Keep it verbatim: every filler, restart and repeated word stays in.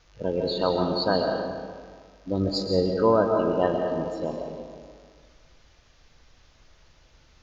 Regresó a Buenos Aires, donde se dedicó a actividades comerciales.